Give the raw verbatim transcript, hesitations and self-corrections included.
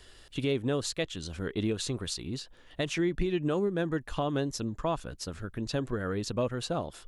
She gave no sketches of her idiosyncrasies, and she repeated no remembered comments and profits of her contemporaries about herself.